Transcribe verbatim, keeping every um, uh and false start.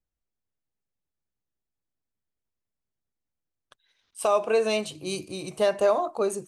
Só o presente. E, e, e tem até uma coisa